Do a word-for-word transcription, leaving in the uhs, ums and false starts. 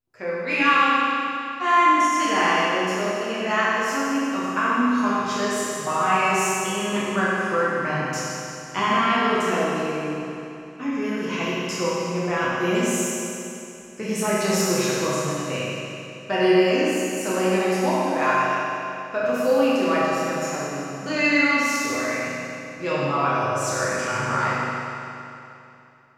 Korea. And today we're talking about the topic of unconscious bias in recruitment. And I will tell you, I really hate talking about this because I just wish it wasn't a thing. But it is, so we're going to talk about it. But before we do, I just want to tell you a little story. You'll know I love story time, right?